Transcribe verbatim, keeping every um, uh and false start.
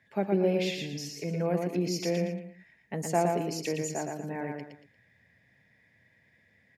populations in northeastern and southeastern South America.